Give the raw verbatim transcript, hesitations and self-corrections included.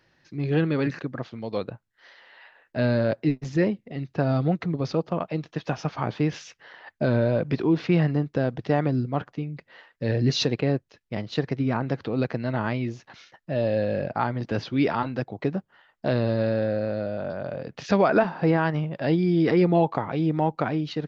من غير ما يبقى ليك خبرة في الموضوع ده. آه ازاي؟ انت ممكن ببساطة انت تفتح صفحة على الفيس، آه بتقول فيها ان انت بتعمل ماركتينج آه للشركات. يعني الشركة تيجي عندك تقول لك ان انا عايز آه اعمل تسويق عندك وكده، آه تسوق لها. يعني اي اي موقع اي موقع اي شركة